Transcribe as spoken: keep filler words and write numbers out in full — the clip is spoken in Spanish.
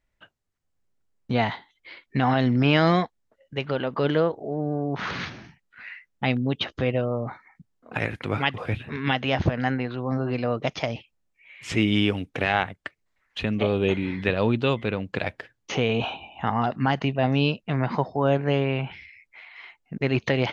Ya. No, el mío de Colo Colo, uff, hay muchos, pero A ver, tú vas a Ma- escoger. Matías Fernández, supongo que lo cachai. Sí, un crack. Eh, Siendo del, de la U y todo, pero un crack. sí, no, Mati para mí el mejor jugador de, de la historia.